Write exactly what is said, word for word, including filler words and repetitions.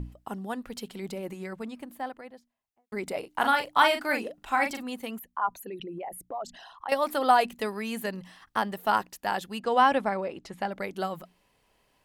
on one particular day of the year when you can celebrate it every day. And I, I agree. Part of me thinks absolutely yes. But I also like the reason and the fact that we go out of our way to celebrate love